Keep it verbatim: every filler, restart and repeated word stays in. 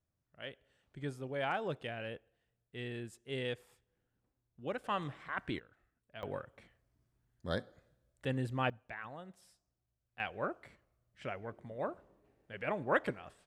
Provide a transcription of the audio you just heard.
right? Because the way I look at it is if, what if I'm happier at work? Right. Then is my balance at work? Should I work more? Maybe I don't work enough.